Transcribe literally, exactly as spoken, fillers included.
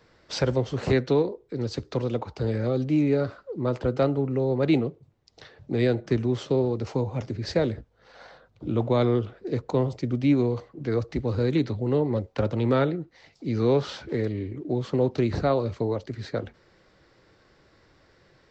observa un sujeto en el sector de la Costanera de Valdivia maltratando un lobo marino mediante el uso de fuegos artificiales, lo cual es constitutivo de dos tipos de delitos: uno, maltrato animal, y dos, el uso no autorizado de fuegos artificiales.